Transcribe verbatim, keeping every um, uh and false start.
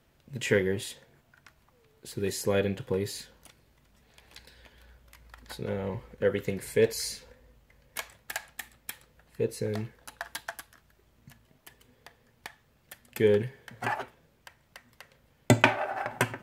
the triggers so they slide into place. So now everything fits, fits in good.